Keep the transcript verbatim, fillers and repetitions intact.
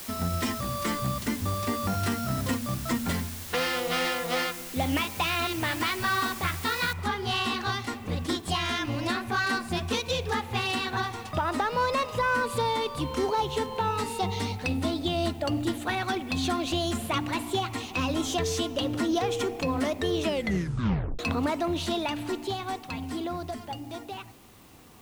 Le matin, ma maman partant la première me dit: tiens mon enfant, ce que tu dois faire. Pendant mon absence, tu pourrais, je pense, réveiller ton petit frère, lui changer sa brassière, aller chercher des brioches pour le déjeuner. Prends-moi donc chez la fruitière trois kilos de pommes de terre.